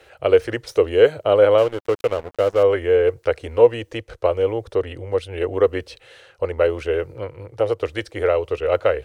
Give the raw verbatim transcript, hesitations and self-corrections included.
Ale Philips to vie, ale hlavne to, čo nám ukázal, je taký nový typ panelu, ktorý umožňuje urobiť, oni majú, že tam sa to vždycky hrá o to, že aká je